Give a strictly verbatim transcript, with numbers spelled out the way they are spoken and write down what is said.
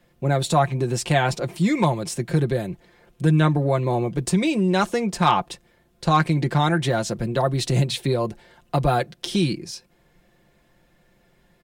when I was talking to this cast a few moments that could have been the number one moment. But to me, nothing topped talking to Connor Jessup and Darby Stanchfield about keys.